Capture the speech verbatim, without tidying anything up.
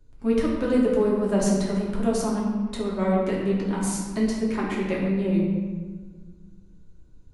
We took Billy the boy with us until he put us on to a road that led us into the country that we knew.